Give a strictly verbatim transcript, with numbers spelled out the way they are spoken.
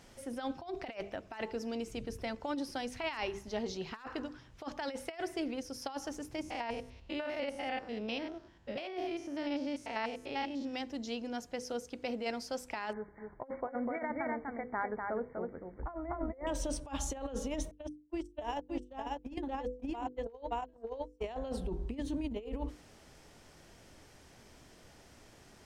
Decisão concreta para que os municípios tenham condições reais de agir rápido, fortalecer os serviços socioassistenciais e oferecer acolhimento, benefícios emergenciais e atendimento digno às pessoas que perderam suas casas ou foram diretamente afetadas pelas chuvas. Além dessas parcelas extras, o Estado já antecipado ou parcelas do piso mineiro